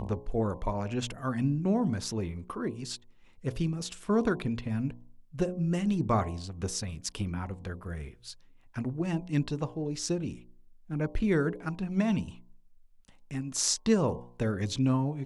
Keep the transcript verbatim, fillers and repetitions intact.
the poor apologist are enormously increased if he must further contend that many bodies of the saints came out of their graves, and went into the holy city, and appeared unto many. And still there is no